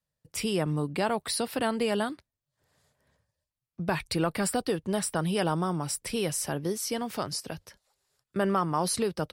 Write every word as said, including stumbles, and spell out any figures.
Temuggar också för den delen. Bertil har kastat ut nästan hela mammas teservis genom fönstret. Men mamma har slutat